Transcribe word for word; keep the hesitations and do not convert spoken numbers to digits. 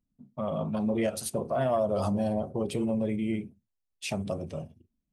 Memory access करता है और हमें वर्चुअल मेमोरी की क्षमता देता है।